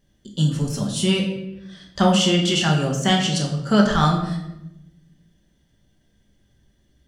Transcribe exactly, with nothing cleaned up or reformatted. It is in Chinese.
应付所需。同时至少有三十九个课堂